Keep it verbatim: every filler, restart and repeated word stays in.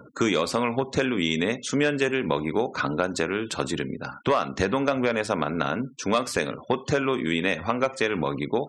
그 여성을 호텔로 위인해 수면제를 먹이고 강간죄를 저지릅니다. 또한 대동강변에서 만난 중학생을 호텔로 유인해 환각죄를 먹이고